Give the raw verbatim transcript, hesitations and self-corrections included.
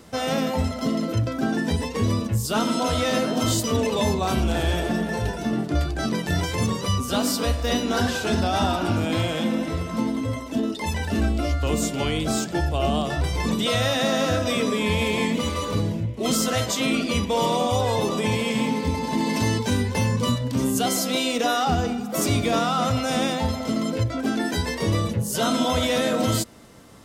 Za moje usnulo lane, za sve te naše dane, što smo ih skupa dijelili u sreći i boli. Zasviraj cigane, za moje usnulo